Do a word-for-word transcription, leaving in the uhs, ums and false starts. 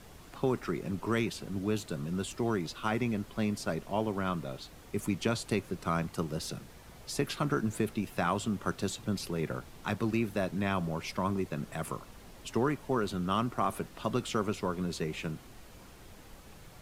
poetry and grace and wisdom in the stories hiding in plain sight all around us if we just take the time to listen. six hundred fifty thousand participants later, I believe that now more strongly than ever. StoryCorps is a nonprofit public service organization